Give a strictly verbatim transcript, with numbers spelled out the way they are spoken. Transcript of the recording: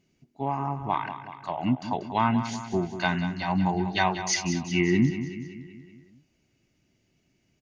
瓜環港島灣附近有無幼稚園？